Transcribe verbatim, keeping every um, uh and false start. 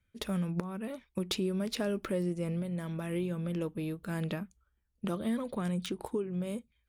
John Obote otiyo macalo president me namba aryo me lobo Uganda dok en okwano i cukul me